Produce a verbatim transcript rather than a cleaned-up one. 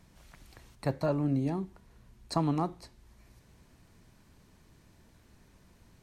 Katalunya d tamnaḍt